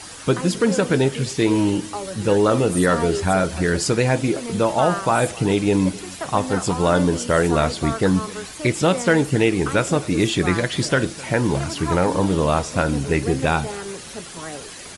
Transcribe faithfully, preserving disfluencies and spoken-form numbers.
But this brings up an interesting dilemma the Argos have here. So they had the, the all five Canadian offensive linemen starting last week, and it's not starting Canadians. That's not the issue. They actually started ten last week, and I don't remember the last time they did that.